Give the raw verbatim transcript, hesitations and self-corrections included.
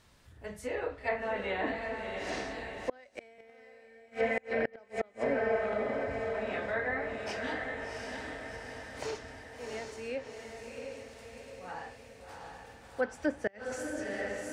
A Duke? I have no idea. What is a double-double? A hamburger? Nancy? What? What's the six?